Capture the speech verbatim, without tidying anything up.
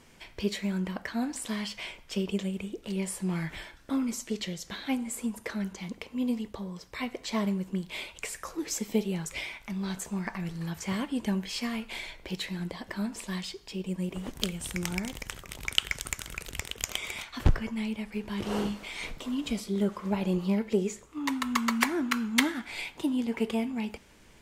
Patreon.com slash JDLadyASMR. Bonus features, behind the scenes content, community polls, private chatting with me, exclusive videos, and lots more. I would love to have you. Don't be shy. Patreon.com slash JDLadyASMR. Have a good night, everybody. Can you just look right in here, please? Can you look again right there?